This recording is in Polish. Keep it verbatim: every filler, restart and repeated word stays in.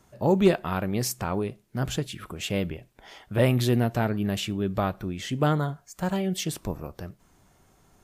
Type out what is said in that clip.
Obie armie stały naprzeciwko siebie. Węgrzy natarli na siły Batu i Shibana, starając się z powrotem